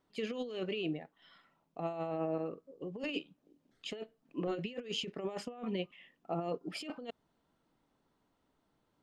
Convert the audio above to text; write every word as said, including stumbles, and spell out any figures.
тяжелое время. Вы, человек верующий, православный, у всех у нас